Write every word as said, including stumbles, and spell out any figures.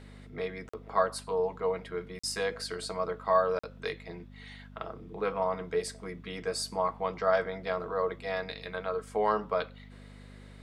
maybe the parts will go into a V six or some other car that they can um, live on and basically be this Mach one driving down the road again in another form. But